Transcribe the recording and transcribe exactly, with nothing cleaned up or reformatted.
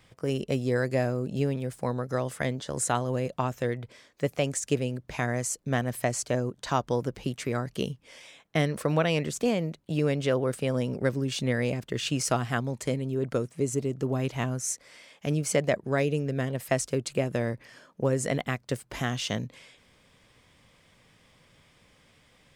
A year ago, you and your former girlfriend, Jill Soloway, authored the Thanksgiving Paris Manifesto, Topple the Patriarchy. And from what I understand, you and Jill were feeling revolutionary after she saw Hamilton, and you had both visited the White House. And you've said that writing the manifesto together was an act of passion.